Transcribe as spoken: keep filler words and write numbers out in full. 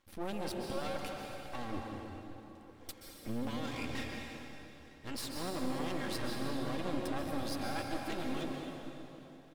For in this black um, mine, and smaller miners have no light on top of his hat, you think it might